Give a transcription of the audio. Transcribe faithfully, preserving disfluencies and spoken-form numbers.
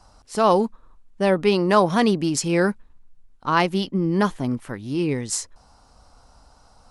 So, there being no honeybees here, I've eaten nothing for years.